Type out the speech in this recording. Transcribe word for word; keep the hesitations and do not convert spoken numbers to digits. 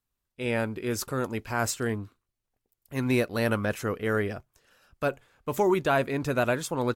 and is currently pastoring in the Atlanta metro area. But before we dive into that, I just want to let